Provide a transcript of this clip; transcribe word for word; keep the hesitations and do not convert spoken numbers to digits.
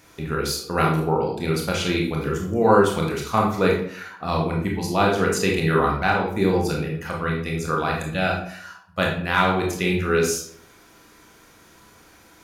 dangerous around the world, you know, especially when there's wars, when there's conflict, uh, when people's lives are at stake and you're on battlefields and, and covering things that are life and death. But now it's dangerous